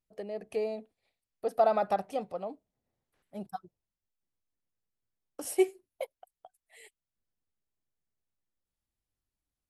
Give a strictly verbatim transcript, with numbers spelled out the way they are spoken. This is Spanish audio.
tener que, pues para matar tiempo, ¿no? En cambio, sí,